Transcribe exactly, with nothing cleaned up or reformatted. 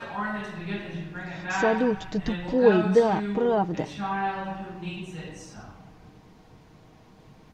Салют, ты тупой, да, правда.